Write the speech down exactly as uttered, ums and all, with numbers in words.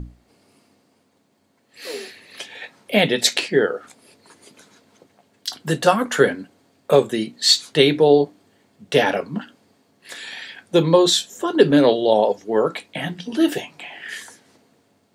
and its cure. The doctrine of the stable datum, the most fundamental law of work and living.